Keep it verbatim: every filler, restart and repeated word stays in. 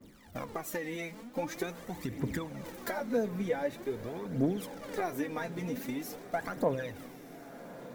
É uma parceria constante, por quê? Porque eu, cada viagem que eu dou, eu busco trazer mais benefícios para Catolé.